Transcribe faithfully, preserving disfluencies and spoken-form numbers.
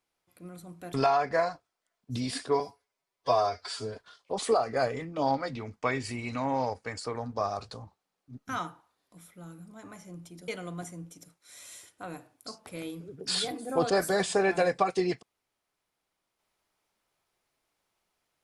che me lo son perso. Flaga Disco Pax. O Flaga è il nome di un paesino, penso lombardo. Ah, Offlaga, mai, mai sentito. Io non l'ho mai sentito. Vabbè, ok, li andrò ad Potrebbe essere dalle ascoltare. parti di